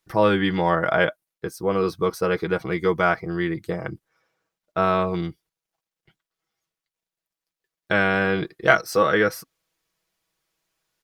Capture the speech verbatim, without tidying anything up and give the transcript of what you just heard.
probably be more. I it's one of those books that I could definitely go back and read again. Um, and yeah, so I guess